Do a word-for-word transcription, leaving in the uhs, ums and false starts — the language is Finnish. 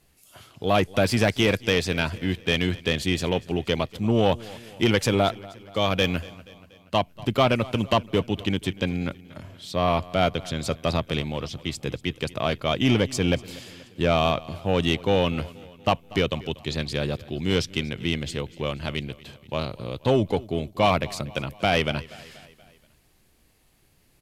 laittaa sisäkierteisenä yhteen yhteen siis ja loppulukemat nuo. Ilveksellä kahden, tappi, kahden ottelun tappioputki nyt sitten saa päätöksensä tasapelin muodossa pisteitä pitkästä aikaa Ilvekselle. Ja H J K:n tappioton putki sen sijaan jatkuu myöskin. Viimeisjoukkue on hävinnyt toukokuun kahdeksantena päivänä.